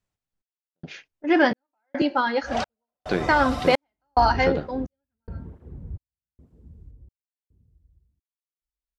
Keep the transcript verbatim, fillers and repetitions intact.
日本的地方也很对，像北海道还有东京。